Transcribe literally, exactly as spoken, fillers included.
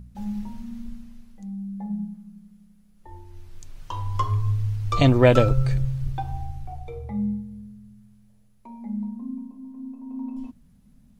and red oak.